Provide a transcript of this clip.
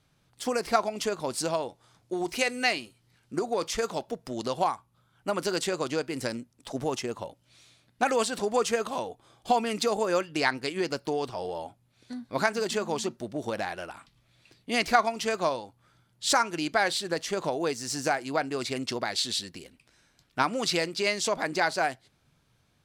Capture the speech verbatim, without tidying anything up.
出了跳空缺口之后，五天内如果缺口不补的话，那么这个缺口就会变成突破缺口。那如果是突破缺口，后面就会有两个月的多头哦。我看这个缺口是补不回来的啦，因为跳空缺口上个礼拜四的缺口位置是在一万六千九百四十点，那目前今天收盘价在